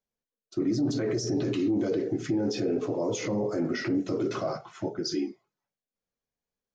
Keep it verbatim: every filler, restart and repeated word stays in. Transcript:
Zu diesem Zweck ist in der gegenwärtigen Finanziellen Vorausschau ein bestimmter Betrag vorgesehen.